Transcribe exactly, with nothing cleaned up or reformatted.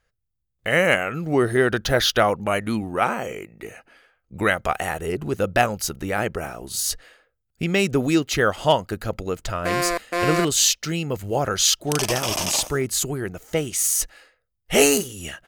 "And we're here to test out my new ride," Grandpa added with a bounce of the eyebrows. He made the wheelchair honk a couple of times, and a little stream of water squirted out and sprayed Sawyer in the face. "Hey!"